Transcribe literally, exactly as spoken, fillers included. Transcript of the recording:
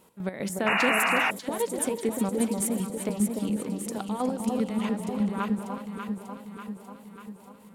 So just wanted to take this moment to say thank you to all of you that have been rocking